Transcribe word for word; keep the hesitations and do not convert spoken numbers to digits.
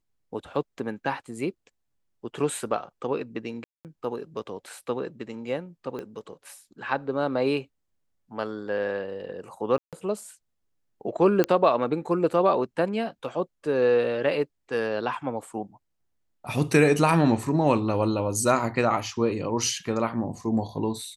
وتحط من تحت زيت، وترص بقى طبقة بدنجان، طبقة بطاطس، طبقة بدنجان، طبقة بطاطس، لحد ما ما ايه ما ال- الخضار يخلص. وكل طبقة ما بين كل طبقة والتانية تحط آه، رقة آه، لحمة مفرومة. احط رقة لحمة مفرومة ولا ولا اوزعها كده عشوائي، ارش كده لحمة مفرومة وخلاص؟